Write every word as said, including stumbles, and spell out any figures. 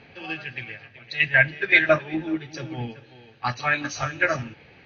ചോദിച്ചിട്ടില്ല. പക്ഷേ രണ്ടുപേരുടെ റൂഹ് പിടിച്ചപ്പോ അസ്രായേലിന് സങ്കടം.